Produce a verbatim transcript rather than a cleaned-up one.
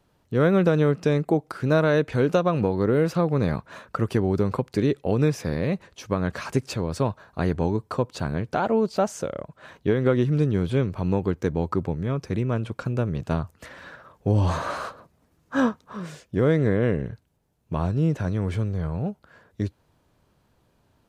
여행을 다녀올 땐 꼭 그 나라의 별다방 머그를 사오곤 해요. 그렇게 모던 컵들이 어느새 주방을 가득 채워서 아예 머그컵 장을 따로 짰어요. 여행 가기 힘든 요즘 밥 먹을 때 머그 보며 대리만족한답니다. 와, 여행을 많이 다녀오셨네요.